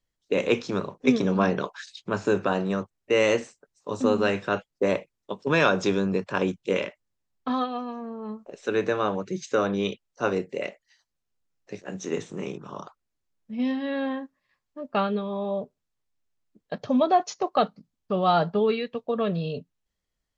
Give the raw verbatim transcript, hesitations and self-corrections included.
で、駅の、駅の前の、まあ、スーパーに寄って、お惣菜買って、お米は自分で炊いて、ああ、それでまあもう適当に食べてって感じですね、今は。ねえ。なんかあの、友達とかとはどういうところに